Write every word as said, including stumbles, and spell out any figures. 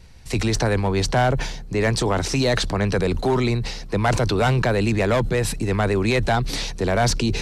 ciclista de Movistar, de Iranchu García, exponente del curling, de Marta Tudanca, de Livia López y de Made Urieta, de Laraski,